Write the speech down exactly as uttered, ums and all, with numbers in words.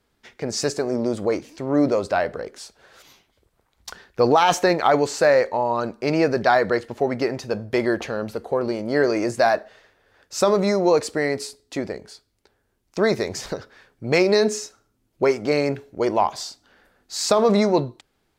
consistently lose weight through those diet breaks. The last thing I will say on any of the diet breaks before we get into the bigger terms, the quarterly and yearly, is that some of you will experience two things, three things, maintenance, weight gain, weight loss. Some of you will